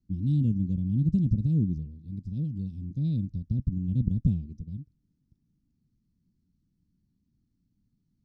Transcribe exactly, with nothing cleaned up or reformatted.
mana dari negara mana kita nggak pernah tahu gitu loh. Yang kita tahu adalah angka yang total pendengarnya berapa gitu kan.